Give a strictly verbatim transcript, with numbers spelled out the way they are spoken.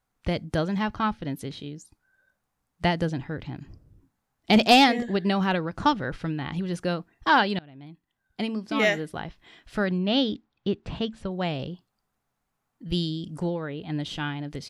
that doesn't have confidence issues, that doesn't hurt him. And and yeah. would know how to recover from that. He would just go, oh, you know what I mean? And he moves on yeah. with his life. For Nate, it takes away the glory and the shine of this